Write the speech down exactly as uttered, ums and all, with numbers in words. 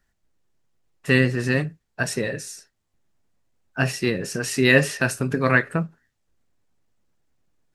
Sí, sí, sí, así es. Así es, así es, bastante correcto.